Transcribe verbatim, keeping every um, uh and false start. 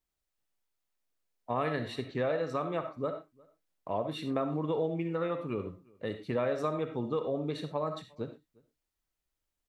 Aynen işte kiraya zam yaptılar. Abi şimdi ben burada on bin liraya oturuyorum. E, kiraya zam yapıldı, on beşe falan çıktı.